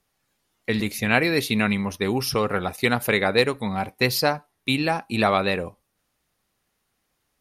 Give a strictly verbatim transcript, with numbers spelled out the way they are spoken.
El diccionario de sinónimos de uso relaciona fregadero con artesa, pila y lavadero.